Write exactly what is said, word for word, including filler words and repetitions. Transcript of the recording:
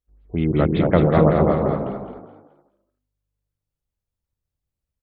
Y la chica dorada.